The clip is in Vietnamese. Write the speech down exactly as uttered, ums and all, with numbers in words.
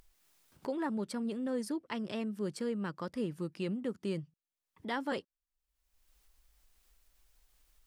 Cũng là một trong những nơi giúp anh em vừa chơi mà có thể vừa kiếm được tiền. Đã vậy,